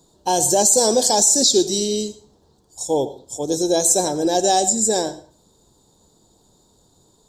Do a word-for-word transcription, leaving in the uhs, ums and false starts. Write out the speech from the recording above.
از دست همه خسته شدی؟ خب خودتو دست همه نده عزیزم.